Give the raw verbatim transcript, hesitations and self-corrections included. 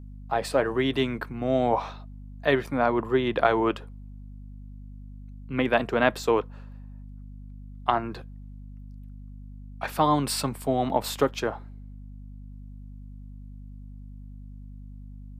I started reading more. Everything that I would read, I would make that into an episode. And I found some form of structure.